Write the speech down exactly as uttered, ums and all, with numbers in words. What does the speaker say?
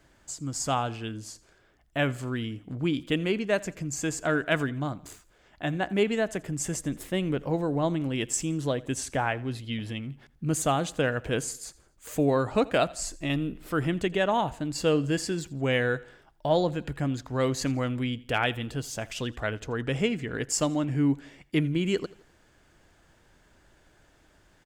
massages every week. And maybe that's a consist or every month. And that maybe that's a consistent thing, but overwhelmingly it seems like this guy was using massage therapists for hookups and for him to get off. And so this is where all of it becomes gross, and when we dive into sexually predatory behavior, it's someone who immediately